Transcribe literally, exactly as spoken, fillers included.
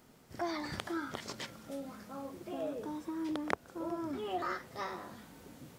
Kakak. Kakak sama kak.